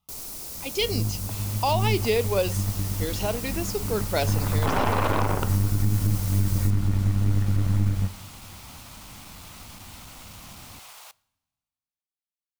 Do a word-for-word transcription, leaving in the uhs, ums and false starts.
I didn't. All I did was, here's how to do this with WordPress, and here's how to...